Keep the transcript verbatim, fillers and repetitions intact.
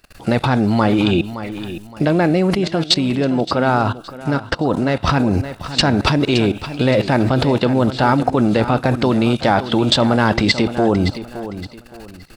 ในพันใหม่อีกดังนั้นในวันที่สิบสี่เดือนมกรานักโทษในพันชั้นพันเอกและชั้นพันโทจำนวนสามคนได้พากันตูนนี้จากศูนย์สัมมนาที่สิปูน